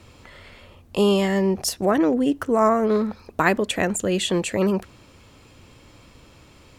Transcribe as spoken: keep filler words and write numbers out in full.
and one week-long Bible translation training.